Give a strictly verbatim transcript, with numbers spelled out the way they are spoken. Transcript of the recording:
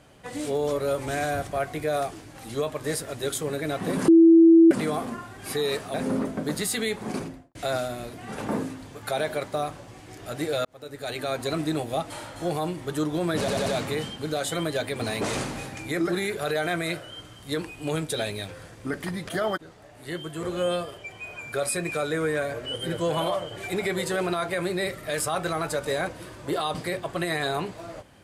और मैं पार्टी का युवा प्रदेश अध्यक्ष होने के नाते पार्टियों से जिस भी कार्यकर्ता पदाधिकारी का जन्मदिन होगा वो हम बुजुर्गों में जा जाके वृद्धाश्रम में जाके मनाएंगे। ये पूरी हरियाणा में ये मुहिम चलाएंगे हम। लकी जी क्या वजह? ये बुजुर्ग घर से निकाले हुए हैं, इनको हम इनके बीच में मना के हम इन्हें एहसास दिलाना चाहते हैं भी आपके अपने हैं हम।